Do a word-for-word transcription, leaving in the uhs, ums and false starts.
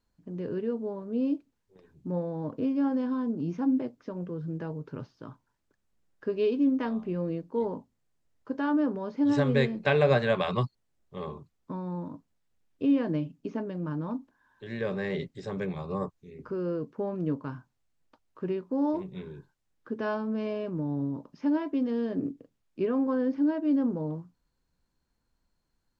근데 의료보험이 뭐 일 년에 한 이, 삼백 정도 든다고 들었어. 그게 일 인당 아, 비용이고, 그 다음에 뭐 이, 삼백 생활비는, 달러가 아니라 만 원? 어, 어, 일 년에 이, 삼백만 원? 일 년에 이, 삼백만 원. 음, 그 보험료가. 음, 그리고 음. 그 다음에 뭐 생활비는, 이런 거는 생활비는 뭐